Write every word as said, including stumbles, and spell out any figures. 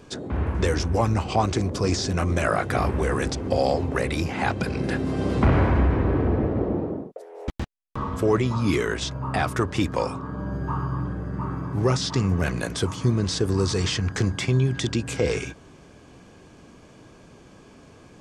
There's one haunting place in America where it's already happened. Forty years after People, rusting remnants of human civilization continue to decay